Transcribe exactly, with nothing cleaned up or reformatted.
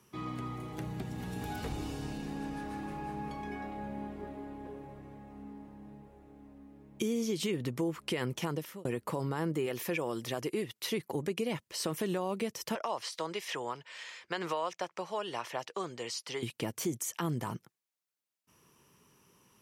I ljudboken kan det förekomma en del föråldrade uttryck och begrepp som förlaget tar avstånd ifrån men valt att behålla för att understryka tidsandan.